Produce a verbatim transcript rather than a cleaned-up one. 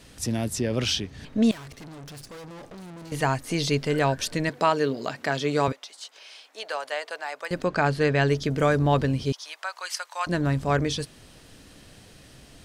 Vakcinacija vrši. Mi aktivno učestvujemo u imunizaciji žitelja opštine Palilula, kaže Jovičić. I dodaje, to najbolje pokazuje veliki broj mobilnih ekipa koji svakodnevno informiše